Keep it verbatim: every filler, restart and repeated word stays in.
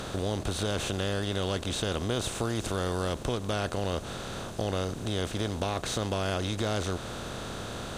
one possession there, you know, like you said, a missed free throw or a put back on a, on a, you know, if you didn't box somebody out, you guys are